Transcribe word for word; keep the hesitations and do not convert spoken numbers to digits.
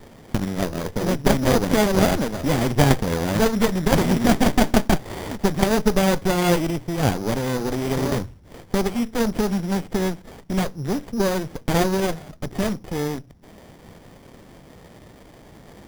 That's, that's what Star Wars is. Yeah, exactly, right? It doesn't get any better. So tell us about uh, E D C I. What are, what are you going to do? So the Eastern Children's Initiative, you know, this was our attempt to